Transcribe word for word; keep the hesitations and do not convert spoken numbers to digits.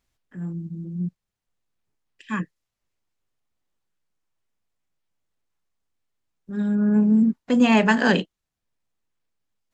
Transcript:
อืมค่ะอืมเป็นยังไงบ้างเอ่ย